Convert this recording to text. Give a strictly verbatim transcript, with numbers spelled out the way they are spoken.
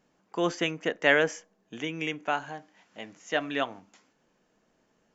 Koh Seng Kiat Terence Lim Peng Han and Sam Leong